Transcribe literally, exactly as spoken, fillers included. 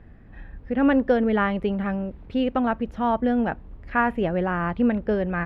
คือถ้ามันเกินเวลาจริงๆทางพี่ต้องรับผิดชอบเรื่องแบบค่าเสียเวลาที่มันเกินมา